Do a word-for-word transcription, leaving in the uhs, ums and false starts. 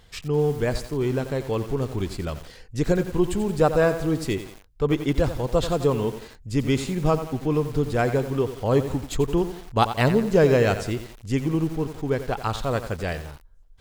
উষ্ণ ব্যস্ত এলাকায় কল্পনা করেছিলাম, যেখানে প্রচুর যাতায়াত রয়েছে। তবে এটা হতাশাজনক যে বেশিরভাগ উপলব্ধ জায়গাগুলো হয় খুব ছোট বা এমন জায়গায় আছে যেগুলোর উপর খুব একটা আশা রাখা যায় না।